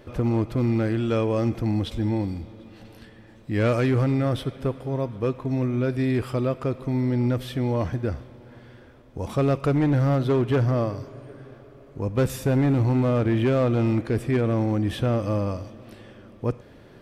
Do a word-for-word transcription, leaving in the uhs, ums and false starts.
تموتن إلا وأنتم مسلمون. يا أيها الناس اتقوا ربكم الذي خلقكم من نفس واحدة وخلق منها زوجها وبث منهما رجالا كثيرا ونساء